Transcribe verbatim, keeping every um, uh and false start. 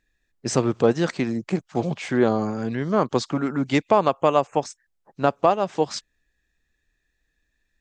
Et ça ne veut pas dire qu'ils qu'ils pourront tuer un, un humain, parce que le, le guépard n'a pas la force, n'a pas la force